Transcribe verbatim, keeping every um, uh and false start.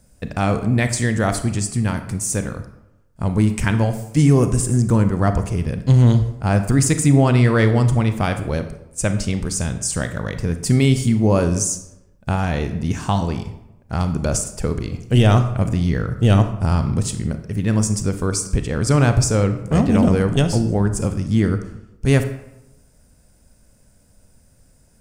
uh, next year in drafts we just do not consider. Um, we kind of all feel that this isn't going to be replicated. Mm-hmm. Uh, three sixty-one E R A, one twenty-five whip, seventeen percent strikeout rate. To, to me, he was uh, the Holly, um, the best Toby yeah. of the year. Yeah. Um, which if you, if you didn't listen to the first Pitch Arizona episode, oh, I did all no. their yes. awards of the year. But yeah,